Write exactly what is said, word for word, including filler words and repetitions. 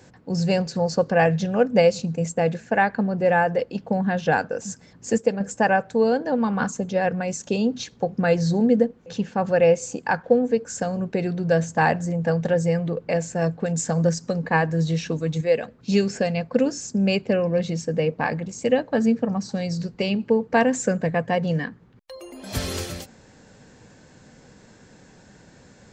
Os ventos vão soprar de nordeste, intensidade fraca, moderada e com rajadas. O sistema que estará atuando é uma massa de ar mais quente, pouco mais úmida, que favorece a convecção no período das tardes, então trazendo essa condição das pancadas de chuva de verão. Gilsânia Cruz, meteorologista da Epagre-Cirã, com as informações do tempo para Santa Catarina.